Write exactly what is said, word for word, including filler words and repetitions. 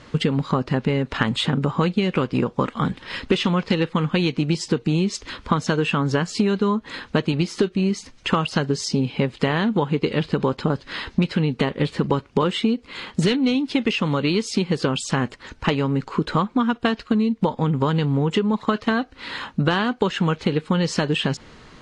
موج مخاطب پنجشنبه های رادیو قرآن به شماره تلفن های دویست و بیست پانصد و شانزده سی و دو و دویست و بیست چهارصد و سی هفده واحد ارتباطات میتونید در ارتباط باشید. ضمن اینکه به شماره سی هزار و صد پیام کوتاه محبت کنید با عنوان موج مخاطب و با شماره تلفن صد و شصت